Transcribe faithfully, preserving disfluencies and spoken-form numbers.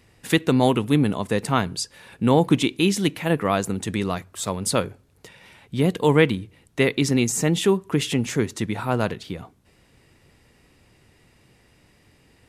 fit the mold of women of their times, nor could you easily categorize them to be like so-and-so. Yet already, there is an essential Christian truth to be highlighted here.